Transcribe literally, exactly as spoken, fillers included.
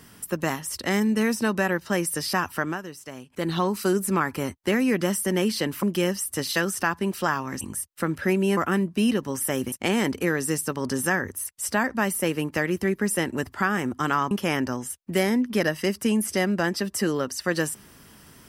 the best, and there's no better place to shop for Mother's Day than Whole Foods Market. They're your destination from gifts to show-stopping flowers, from premium or unbeatable savings and irresistible desserts. Start by saving thirty-three percent with Prime on all candles. Then get a fifteen-stem bunch of tulips for just